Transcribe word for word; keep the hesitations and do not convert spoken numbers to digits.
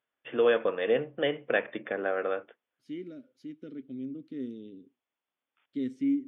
Sí lo voy a poner en, en práctica, la verdad. Sí, la, sí, te recomiendo que, que sí,